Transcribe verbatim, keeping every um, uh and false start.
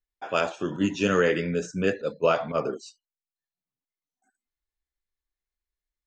backlash for regenerating this myth of Black mothers.